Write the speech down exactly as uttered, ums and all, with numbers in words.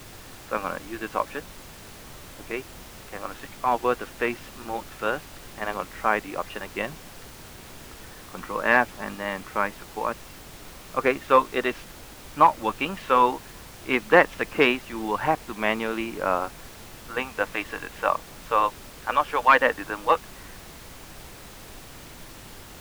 So I'm going to use this option. Okay, okay I'm going to switch over to face mode first, and I'm going to try the option again. Control F and then try support. Okay, so it is not working. So if that's the case, you will have to manually uh, link the faces itself. So I'm not sure why that didn't work.